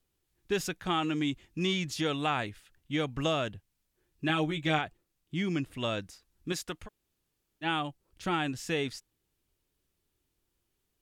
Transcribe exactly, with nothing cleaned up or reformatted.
This economy needs your life, your blood. Now we got human floods. Mister Pr- now trying to save